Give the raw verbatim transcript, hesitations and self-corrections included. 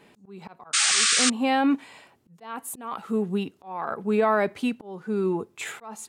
we have our hope in him. That's not who we are. We are a people who trust